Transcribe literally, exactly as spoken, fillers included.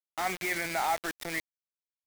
I'm given the opportunity